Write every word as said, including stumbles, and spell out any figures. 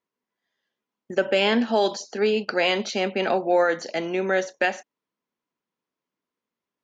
The band holds three Grand Champion awards and numerous Best